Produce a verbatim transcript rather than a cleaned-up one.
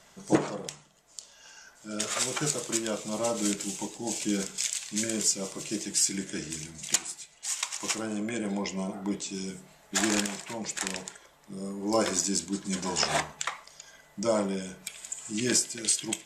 полтора. Вот это приятно радует. В упаковке имеется пакетик с силикагелем. То есть, по крайней мере, можно быть уверенным в том, что влаги здесь быть не должно. Далее есть струб